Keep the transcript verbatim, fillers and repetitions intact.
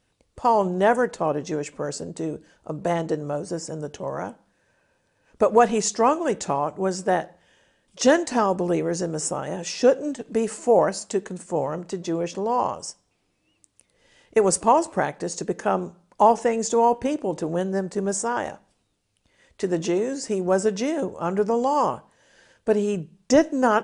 Paul never taught a Jewish person to abandon Moses and the Torah. But what he strongly taught was that Gentile believers in Messiah shouldn't be forced to conform to Jewish laws. It was Paul's practice to become all things to all people to win them to Messiah. To the Jews, he was a Jew under the law, but he did not